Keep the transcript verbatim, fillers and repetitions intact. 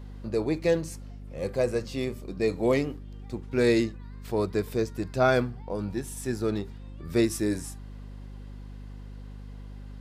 the weekends, uh, Kaizer Chiefs, they're going to play for the first time on this season versus